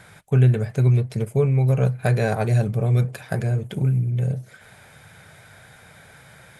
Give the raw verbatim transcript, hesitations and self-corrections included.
كل اللي محتاجه من التليفون مجرد حاجة عليها البرامج، حاجة بتقول